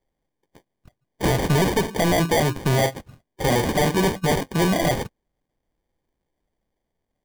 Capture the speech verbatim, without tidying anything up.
Transmitted tenant and net, Los Angeles Net Limited.